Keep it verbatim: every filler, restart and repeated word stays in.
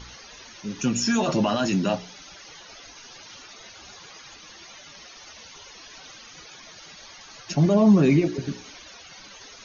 좀 수요가 더 많아진다. 정답 한번 얘기해보세요.